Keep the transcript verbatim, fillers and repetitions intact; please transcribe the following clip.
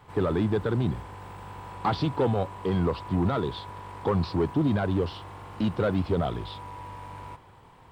que la ley determine, así como en los tribunales consuetudinarios y tradicionales.